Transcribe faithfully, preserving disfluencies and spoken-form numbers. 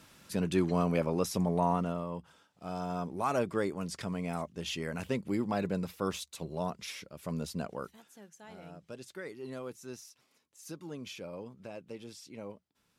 is going to do one. We have Alyssa Milano. Um, a lot of great ones coming out this year. And I think we might have been the first to launch uh, from this network. That's so exciting. Uh, but it's great. You know, it's this sibling show that they just, you know,